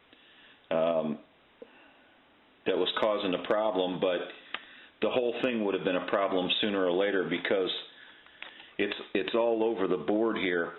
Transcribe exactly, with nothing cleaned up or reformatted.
um, that was causing the problem, but the whole thing would have been a problem sooner or later because it's it's all over the board here.